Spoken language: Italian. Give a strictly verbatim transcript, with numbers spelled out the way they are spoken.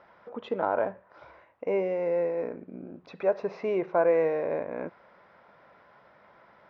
cucinare e ci piace sì fare